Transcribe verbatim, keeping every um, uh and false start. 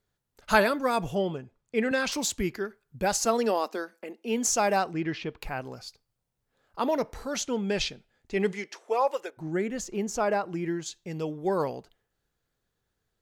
Hi, I'm Rob Holman, international speaker, best-selling author, and Inside Out Leadership Catalyst. I'm on a personal mission to interview twelve of the greatest inside-out leaders in the world